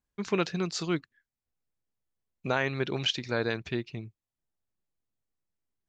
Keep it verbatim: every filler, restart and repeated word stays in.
fünfhundert hin und zurück. Nein, mit Umstieg leider in Peking.